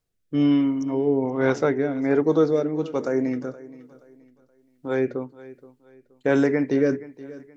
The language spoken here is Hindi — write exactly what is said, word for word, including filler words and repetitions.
हम्म, ओ ऐसा क्या? मेरे को तो इस बारे में कुछ पता ही नहीं था। वही तो। यार लेकिन ठीक है।